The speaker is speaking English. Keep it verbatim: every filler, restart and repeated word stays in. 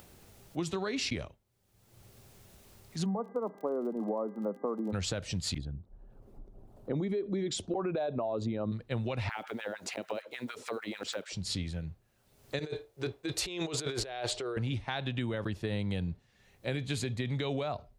was the ratio. He's a much better player than he was in that thirty interception season. And we've we've explored it ad nauseum and what happened there in Tampa in the thirty interception season. And the, the, the team was a disaster, and he had to do everything, and and it just it didn't go well.